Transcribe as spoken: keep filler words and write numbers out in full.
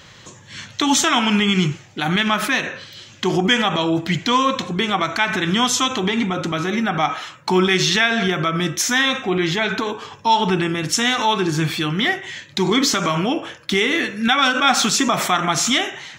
To sala nini la même affaire. To benga ba hôpitaux, to benga ba cadre nyonso, to bengi ba to bazali na ba collégial ya ba médecin, collégial to ordre des médecins, ordre des infirmiers, to ko ibsa bango que na ba associé ba pharmacien,